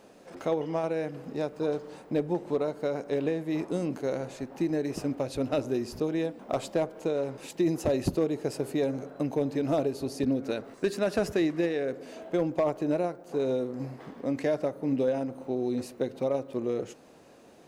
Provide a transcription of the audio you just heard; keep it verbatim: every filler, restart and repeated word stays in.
Ca urmare, iată, ne bucură că elevii încă și tinerii sunt pasionați de istorie, așteaptă știința istorică să fie în continuare susținută. Deci, în această idee, pe un parteneriat încheiat acum doi ani cu Inspectoratul